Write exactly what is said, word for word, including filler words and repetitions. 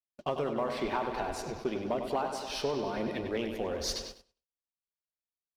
Other marshy habitats including mudflats, shoreline, and rainforest.